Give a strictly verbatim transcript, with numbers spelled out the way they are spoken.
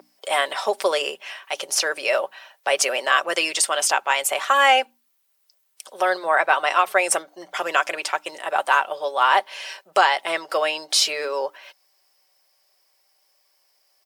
And hopefully I can serve you by doing that. Whether you just want to stop by and say hi, learn more about my offerings. I'm probably not going to be talking about that a whole lot, but I am going to